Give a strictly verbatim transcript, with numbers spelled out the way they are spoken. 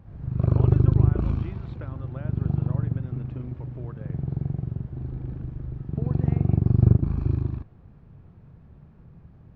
On his arrival, Jesus found that Lazarus had already been in the tomb for four days. Four days!